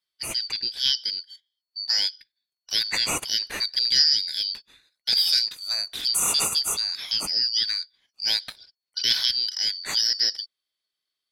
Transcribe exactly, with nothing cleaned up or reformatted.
for that didn't happen. But I just am hoping down, and I think that consistency has already, like, they hadn't outcredited